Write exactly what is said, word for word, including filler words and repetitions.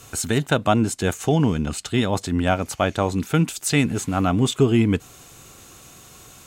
des Weltverbandes der Phonoindustrie aus dem Jahre zweitausendfünfzehn ist Nana Mouskouri mit